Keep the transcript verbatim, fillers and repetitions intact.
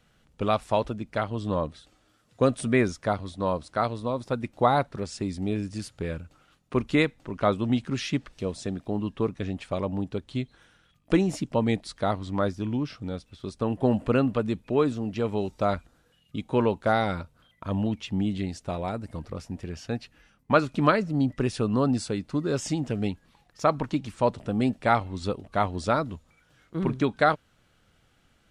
pela falta de carros novos. Quantos meses carros novos? Carros novos está de quatro a seis meses de espera. Por quê? Por causa do microchip, que é o semicondutor que a gente fala muito aqui, principalmente os carros mais de luxo, né? As pessoas estão comprando para depois um dia voltar e colocar a multimídia instalada, que é um troço interessante. Mas o que mais me impressionou nisso aí tudo é assim também. Sabe por que, que falta também carro, carro usado? Uhum. Porque o carro